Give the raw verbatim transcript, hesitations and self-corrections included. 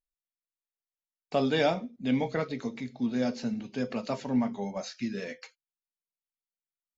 Taldea demokratikoki kudeatzen dute plataformako bazkideek.